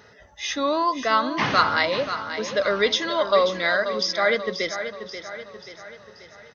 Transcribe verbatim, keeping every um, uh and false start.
Xu Gangfei was the original owner who started the business.